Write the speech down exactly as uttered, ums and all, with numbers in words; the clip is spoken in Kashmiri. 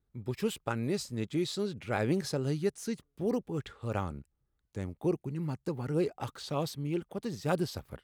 بہٕ چھس پننس نیٚچوۍ سٕنٛز ڈرایونگ صلٲحیت سۭتۍ پوٗرٕ پٲٹھۍ حیران۔ تٔمۍ کوٚر کنہ مددٕ ورٲے اکھ ساس میل کھۄتہٕ زیادٕ سفر!